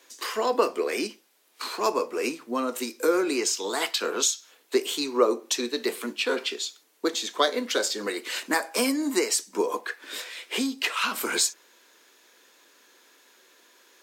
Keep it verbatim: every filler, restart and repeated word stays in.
probably, probably one of the earliest letters that he wrote to the different churches, which is quite interesting, really. Now, in this book, he covers